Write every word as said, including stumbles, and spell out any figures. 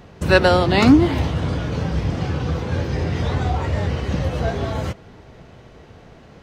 The building.